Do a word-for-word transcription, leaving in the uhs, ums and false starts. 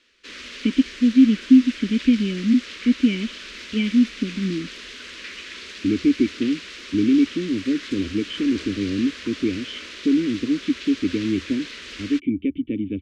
fait exploser les cours sur Ethereum, E T F, et arrive sur Binance. Le P T Coin, le meme-coin en vogue sur la blockchain Ethereum, E T H, connaît un grand succès ces derniers temps, avec une capitalisation